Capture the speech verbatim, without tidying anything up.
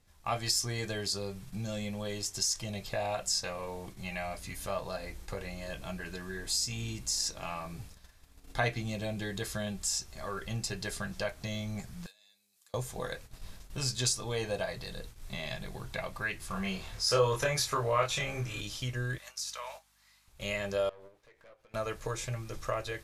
Obviously there's a million ways to skin a cat, so you know, if you felt like putting it under the rear seat, um, piping it under different or into different ducting, then go for it. This is just the way that I did it, and it worked out great for me. So thanks for watching the heater install, and uh, we'll pick up another portion of the project